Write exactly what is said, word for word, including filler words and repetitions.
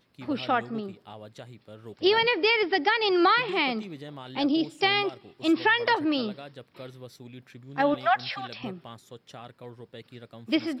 who shot me. Even if there is a gun in my hand and he stands in front of me, I would not shoot him. This is